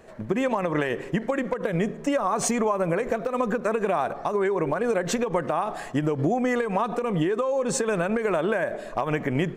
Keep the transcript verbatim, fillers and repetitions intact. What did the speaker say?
பிரியமானவர்களே, இப்படிப்பட்ட நித்திய ஆசீர்வாதங்களை கர்த்தர் நமக்கு தருகிறார். ஆகவே ஒரு மனிதர் ரட்சிக்கப்பட்டா இந்த பூமியிலே மாத்திரம் ஏதோ ஒரு சில நன்மைகள் அல்ல, அவனுக்கு நித்திய